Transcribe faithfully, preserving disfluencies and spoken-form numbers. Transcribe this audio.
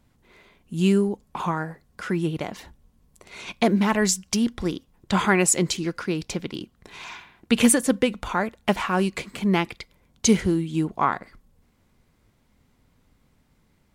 You are creative. It matters deeply to harness into your creativity because it's a big part of how you can connect to who you are.